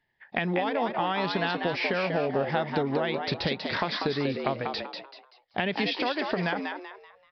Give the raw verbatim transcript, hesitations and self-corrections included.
And why don't I, as an Apple shareholder, have the right to take custody of it? And if you started from that